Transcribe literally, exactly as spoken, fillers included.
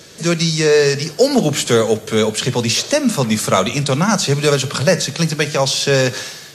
Door die, uh, die omroepster op, uh, op Schiphol, die stem van die vrouw, die intonatie, hebben we er wel eens op gelet. Ze klinkt een beetje als... Uh,